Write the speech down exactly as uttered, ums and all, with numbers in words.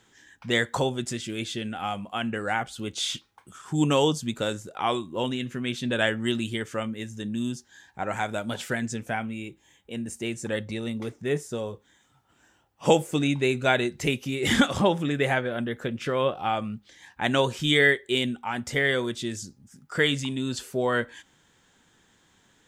their COVID situation um, under wraps, which who knows, because I'll, only information that I really hear from is the news. I don't have that much friends and family in the States that are dealing with this. So hopefully they got it, take it. Hopefully they have it under control. Um, I know here in Ontario, which is crazy news for